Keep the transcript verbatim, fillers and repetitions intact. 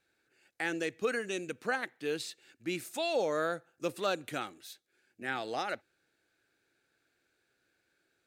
and they put it into practice before the flood comes. Now, a lot of